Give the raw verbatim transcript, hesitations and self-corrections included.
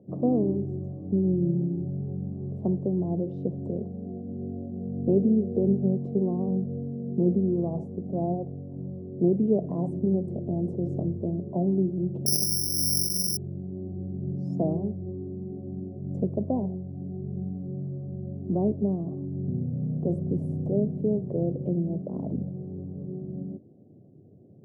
Closed? Hmm. Something might have shifted. Maybe you've been here too long. Maybe you lost the thread. Maybe you're asking it to answer something only you can. So, take a breath. Right now, does this still feel good in your body?